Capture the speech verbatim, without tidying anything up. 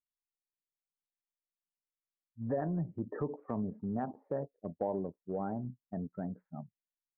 Then he took from his knapsack a bottle of wine and drank some.